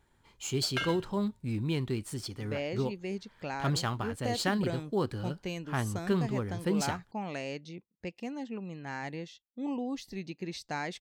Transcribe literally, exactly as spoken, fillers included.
学习沟通与面对自己的软弱。他们想把在山里的获得和更多人分享。com L E D, pequenas luminárias, um lustre de cristais